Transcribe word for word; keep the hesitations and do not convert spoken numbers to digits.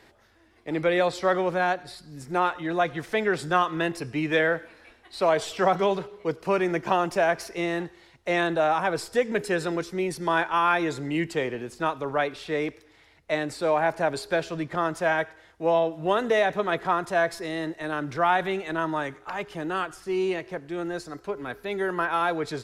Anybody else struggle with that? It's not, you're like, your finger's not meant to be there. So I struggled with putting the contacts in. And uh, I have astigmatism, which means my eye is mutated. It's not the right shape. And so I have to have a specialty contact. Well, one day I put my contacts in, and I'm driving, and I'm like, I cannot see. I kept doing this, and I'm putting my finger in my eye, which is